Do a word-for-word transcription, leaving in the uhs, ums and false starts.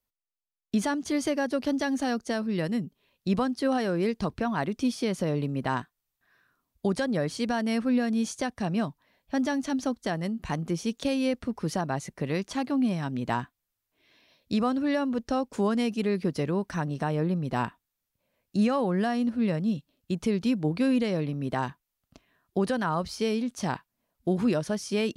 이삼칠 새가족 현장 사역자 훈련은 이번 주 화요일 덕평 알유티씨에서 열립니다. 오전 열 시 반에 훈련이 시작하며 현장 참석자는 반드시 케이에프 구십사 마스크를 착용해야 합니다. 이번 훈련부터 구원의 길을 교재로 강의가 열립니다. 이어 온라인 훈련이 이틀 뒤 목요일에 열립니다. 오전 아홉 시에 일 차, 오후 여섯 시에